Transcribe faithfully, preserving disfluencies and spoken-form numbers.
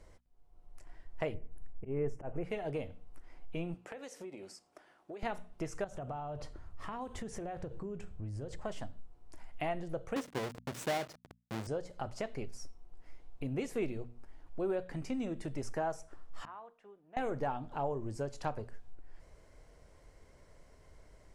Hey, it's Douglas here again. In previous videos, we have discussed about how to select a good research question, and the principle to set research objectives. In this video, we will continue to discuss how to narrow down our research topic.